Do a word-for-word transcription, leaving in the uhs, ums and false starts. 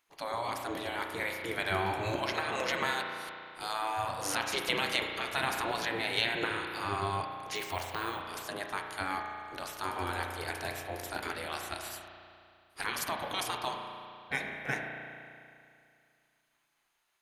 To jo, a jsem viděl nějaký rychlý video. Možná můžeme uh, začít tímhletím. A teda samozřejmě je na uh, GeForce Now a stejně tak uh, dostává nějaký R T X funkce a D L S S. Rád z toho koukal na to? Ne, ne.